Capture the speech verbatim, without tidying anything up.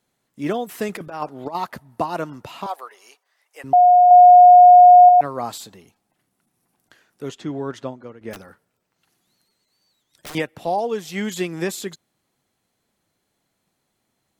You don't think about rock bottom poverty in generosity. Those two words don't go together. Yet Paul is using this example